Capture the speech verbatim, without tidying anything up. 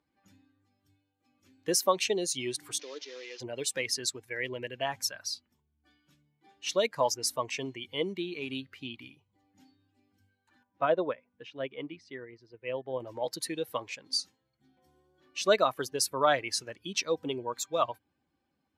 This function is used for storage areas and other spaces with very limited access. Schlage calls this function the N D eighty P D. By the way, the Schlage N D series is available in a multitude of functions. Schlage offers this variety so that each opening works well